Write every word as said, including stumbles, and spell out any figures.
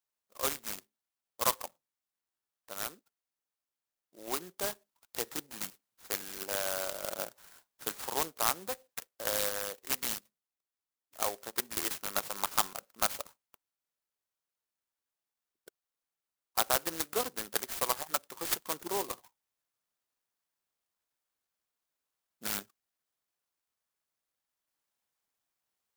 اي دي رقم، تمام، وانت كاتب لي في في الفرونت عندك اي دي او كاتب لي اسم مثلا محمد مثلا، هتعدي من الجارد، انت ليك صلاحيه انك تخش الكنترولر.